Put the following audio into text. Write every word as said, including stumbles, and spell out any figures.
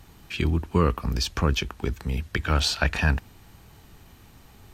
if you would work on this project with me, because I can't